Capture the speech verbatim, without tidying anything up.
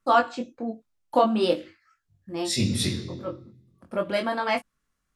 só, tipo, comer, né? Sim, sim. O, pro- o problema não é